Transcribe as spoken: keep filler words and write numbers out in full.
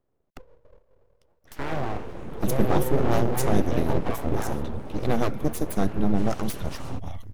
Es wird auch für einen Zeigeregel bevorzugt, die innerhalb kurzer Zeit miteinander austauschbar waren.